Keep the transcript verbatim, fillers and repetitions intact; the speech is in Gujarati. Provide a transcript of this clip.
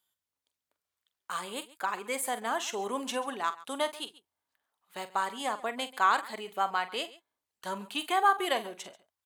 આ એક કાયદેસરના શોરૂમ જેવું લાગતું નથી. વેપારી આપણને કાર ખરીદવા માટે ધમકી કેમ આપી રહ્યો છે?